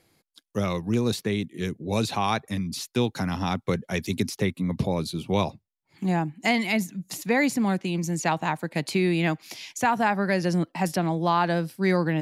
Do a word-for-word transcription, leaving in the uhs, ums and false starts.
uh, real estate, it was hot and still kind of hot, but I think it's taking a pause as well. Yeah. And as very similar themes in South Africa too. You know, South Africa doesn't, has done a lot of reorganization